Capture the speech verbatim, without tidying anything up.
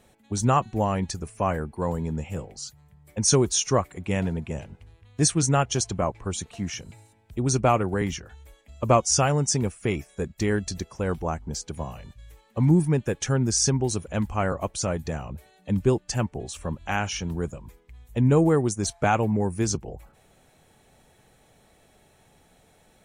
was not blind to the fire growing in the hills, and so it struck again and again. This was not just about persecution. It was about erasure, about silencing a faith that dared to declare blackness divine, a movement that turned the symbols of empire upside down and built temples from ash and rhythm. And nowhere was this battle more visible